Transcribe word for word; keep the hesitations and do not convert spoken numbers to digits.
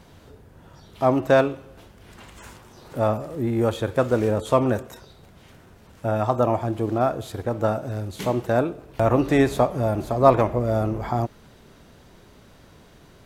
amtel iyo shirkadda la yiraahdo Somnet haddana waxaan joognaa shirkadda Somtel runtii socdaalkan waxaan